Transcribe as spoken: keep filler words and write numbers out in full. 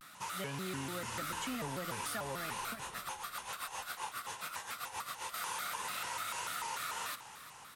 then you would, the machine would accelerate quicker.